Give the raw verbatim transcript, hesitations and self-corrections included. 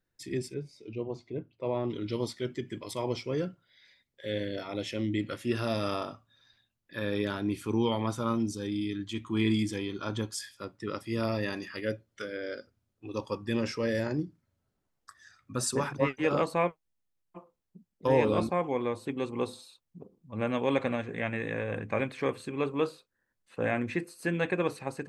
سي اس اس، جافا سكريبت. طبعا الجافا سكريبت بتبقى صعبة شوية، آه، علشان بيبقى فيها آه، يعني فروع مثلا زي الجي كويري زي الاجاكس، فبتبقى فيها يعني حاجات آه، متقدمة شوية يعني. بس واحدة هي واحدة. الأصعب هي اه يعني الأصعب ولا سي بلس بلس؟ ولا أنا بقول لك أنا يعني آه، اتعلمت شوية في سي بلس بلس، فيعني مشيت سنة كده بس حسيت